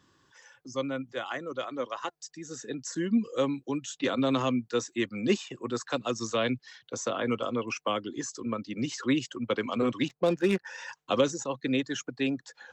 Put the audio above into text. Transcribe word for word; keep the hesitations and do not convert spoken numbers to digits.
sondern der eine oder andere hat dieses Enzym ähm, und die anderen haben das eben nicht. Und es kann also sein, dass der ein oder andere Spargel isst und man die nicht riecht und bei dem anderen riecht man sie. Aber es ist auch genetisch bedingt.